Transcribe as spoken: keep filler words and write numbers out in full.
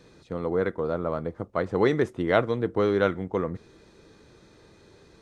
Lo voy a recordar, la bandeja paisa. Voy a investigar dónde puedo ir a algún colombiano.